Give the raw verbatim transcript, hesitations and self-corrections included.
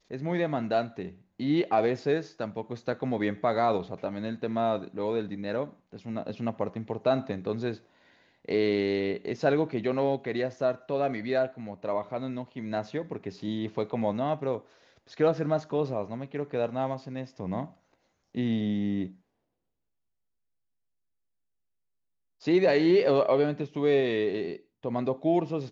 Es muy demandante y a veces tampoco está como bien pagado. O sea, también el tema de- luego del dinero es una, es una parte importante. Entonces, eh, es algo que yo no quería estar toda mi vida como trabajando en un gimnasio, porque sí fue como, no, pero pues quiero hacer más cosas, no me quiero quedar nada más en esto, ¿no? Y sí, de ahí o- obviamente estuve eh, tomando cursos,